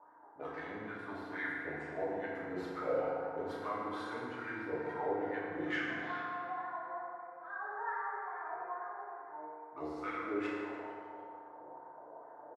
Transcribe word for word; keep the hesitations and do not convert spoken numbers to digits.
The Indus Wave transforming into the sky in spite of centuries of crawling invasions. The celebration